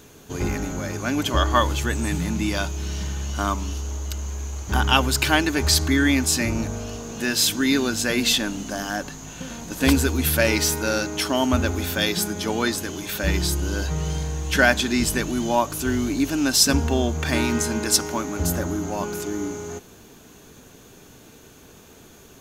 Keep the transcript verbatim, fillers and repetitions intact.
Anyway, Language of Our Heart was written in India. Um, I, I was kind of experiencing this realization that the things that we face, the trauma that we face, the joys that we face, the tragedies that we walk through, even the simple pains and disappointments that we walk through,